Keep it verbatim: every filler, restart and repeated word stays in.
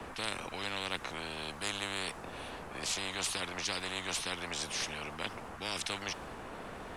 Oyun olarak e, belli bir şeyi gösterdi, mücadeleyi gösterdiğimizi düşünüyorum ben. Bu hafta